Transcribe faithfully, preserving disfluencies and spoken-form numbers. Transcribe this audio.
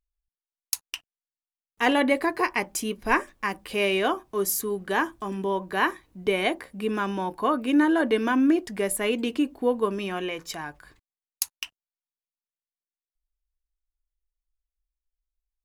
Alode kaka atipa, akeyo, osuga, omboga, dek gi mamoko gin alode mamit ga saidi kikuogo miole chak.